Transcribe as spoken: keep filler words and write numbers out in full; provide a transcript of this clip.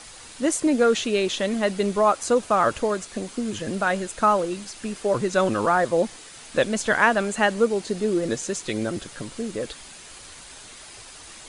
This negotiation had been brought so far towards conclusion by his colleagues before his own arrival, that Mister Adams had little to do in assisting them to complete it.